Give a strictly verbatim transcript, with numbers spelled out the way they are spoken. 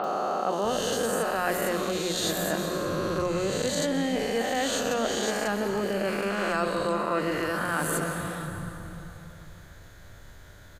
Або ми їздимо. Другою причиною є те, що життя не буде ніякого ходити.